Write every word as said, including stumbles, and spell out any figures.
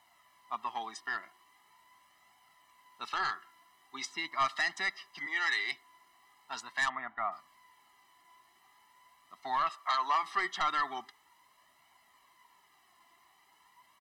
of the Holy Spirit. The third, we seek authentic community as the family of God. The fourth, our love for each other will